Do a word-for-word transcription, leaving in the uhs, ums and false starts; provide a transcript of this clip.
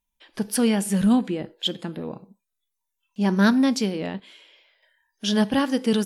To co ja zrobię, żeby tam było? Ja mam nadzieję, że naprawdę Ty